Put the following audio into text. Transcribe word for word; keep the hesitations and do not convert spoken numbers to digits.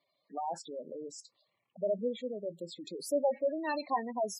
last year at least. But I'm pretty sure they did this year too. So like Living Maddie kind of has